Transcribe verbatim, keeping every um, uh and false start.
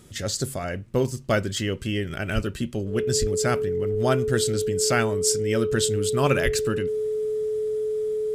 justified, both by the G O P and, and other people witnessing what's happening, when one person is being silenced and the other person who's not an expert in